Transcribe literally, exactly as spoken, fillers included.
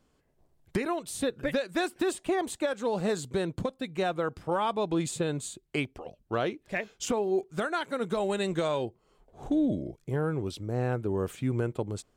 They don't sit. But, th- this this camp schedule has been put together probably since April, right? Okay. So they're not going to go in and go, whoo, Aaron was mad. There were a few mental mistakes.